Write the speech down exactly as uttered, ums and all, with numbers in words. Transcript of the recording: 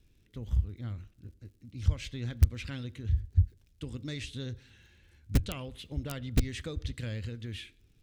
toch, ja, die gasten hebben waarschijnlijk uh, toch het meeste betaald om daar die bioscoop te krijgen. Dus